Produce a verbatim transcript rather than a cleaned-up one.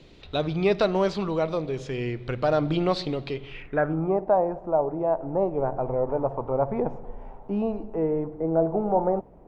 La viñeta no es un lugar donde se preparan vinos, sino que la viñeta es la orilla negra alrededor de las fotografías. Y eh, en algún momento